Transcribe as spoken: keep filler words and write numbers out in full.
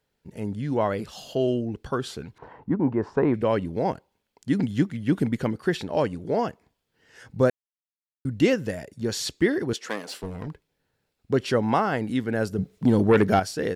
and you are a whole person, you can get saved all you want. You can, you can, you can become a Christian all you want. But you did that. Your spirit was transformed, but your mind, even as the, you know, word of God says,